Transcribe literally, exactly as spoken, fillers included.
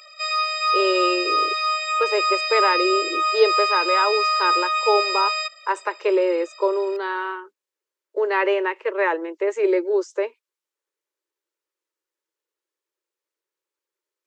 eh, pues hay que esperar y, y empezarle a buscar la comba hasta que le des con una, una arena que realmente sí le guste.